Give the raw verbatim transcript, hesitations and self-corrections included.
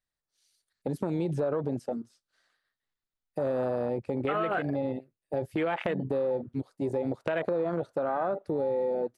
كان اسمه ميت ذا روبنسونز. آه كان جايب لك اه ان آه، في واحد آه، مخ- زي مخترع كده بيعمل اختراعات، و